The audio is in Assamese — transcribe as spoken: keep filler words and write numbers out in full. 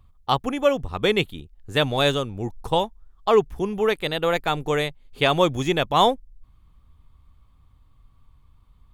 আপুনি বাৰু ভাবে নেকি যে মই এজন মূৰ্খ আৰু ফোনবোৰে কেনেদৰে কাম কৰে সেয়া মই বুজি নাপাওঁ?